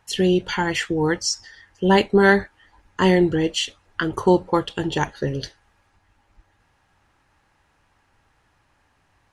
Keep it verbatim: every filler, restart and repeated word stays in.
three parish wards: Lightmoor, Ironbridge and Coalport on Jackfield.